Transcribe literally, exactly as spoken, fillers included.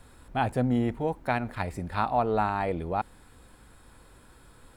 มันอาจจะมีพวกการขายสินค้าออนไลน์หรือว่า